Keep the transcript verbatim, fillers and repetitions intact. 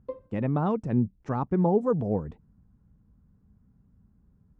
Get him out and drop him overboard.